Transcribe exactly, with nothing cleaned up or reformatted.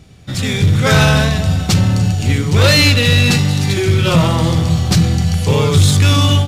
To cry, you waited too long for school.